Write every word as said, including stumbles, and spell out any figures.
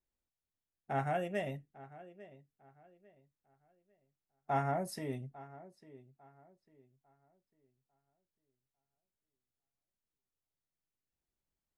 Ajá, dime. Ajá, dime. Ajá, dime. Ajá, dime. Ajá, sí. Ajá, sí. Ajá, sí. Ajá, sí. Ajá, sí.